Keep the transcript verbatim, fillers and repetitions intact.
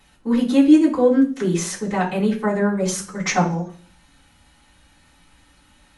Will he give you the golden fleece without any further risk or trouble?